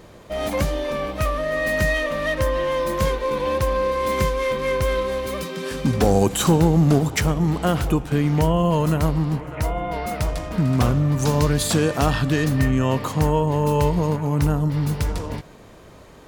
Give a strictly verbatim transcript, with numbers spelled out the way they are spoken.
با تو محکم عهد و پیمانم، من وارث عهد نیاکانم.